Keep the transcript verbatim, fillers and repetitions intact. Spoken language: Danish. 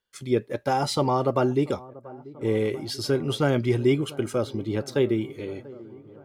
fordi at, at der er så meget, der bare ligger øh, i sig selv. Nu snakker jeg om de her Lego-spil før, som er de her tre D øh,